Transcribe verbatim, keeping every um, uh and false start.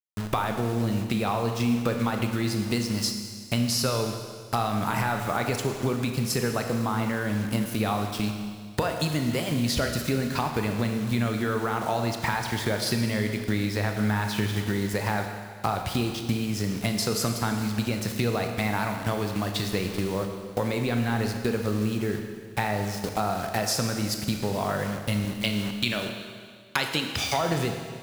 Bible and theology, but my degree's in business. And so um, I have, I guess, what would be considered like a minor in, in theology. But even then, you start to feel incompetent when, you know, you're around all these pastors who have seminary degrees, they have their master's degrees, they have uh, P H Ds, and, and so sometimes you begin to feel like, man, I don't know as much as they do, or or maybe I'm not as good of a leader as uh, as some of these people are. And, and, and, you know, I think part of it